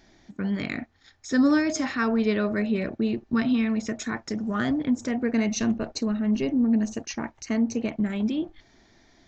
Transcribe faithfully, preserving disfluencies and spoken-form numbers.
from there. Similar to how we did over here, we went here and we subtracted one. Instead, we're going to jump up to one hundred and we're going to subtract ten to get ninety.